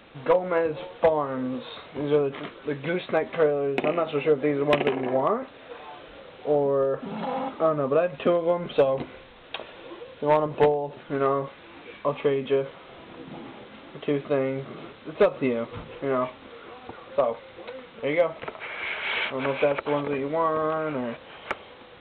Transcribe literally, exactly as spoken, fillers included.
Gomez Farms. These are the, the gooseneck trailers. I'm not so sure if these are the ones that you want, or I don't know, but I have two of them, so if you want them both, you know, I'll trade you for two things. It's up to you, you know. So, there you go. I don't know if that's the ones that you want, or